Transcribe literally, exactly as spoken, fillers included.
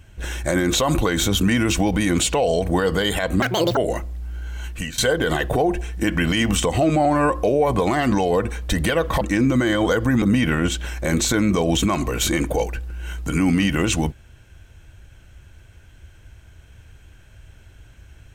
And in some places, meters will be installed where they have not been before. He said, and I quote, "It relieves the homeowner or the landlord to get a card in the mail every meters and send those numbers," end quote. The new meters will